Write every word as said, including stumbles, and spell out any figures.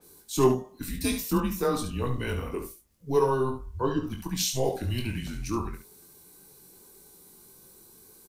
So if you take thirty thousand young men out of what are arguably pretty small communities in Germany,